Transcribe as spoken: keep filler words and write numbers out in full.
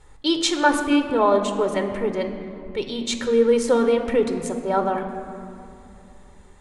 Each, it must be acknowledged, was imprudent, but each clearly saw the imprudence of the other.